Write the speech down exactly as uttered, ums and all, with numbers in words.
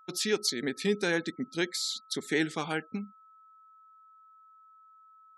provoziert sie mit hinterhältigen Tricks zu Fehlverhalten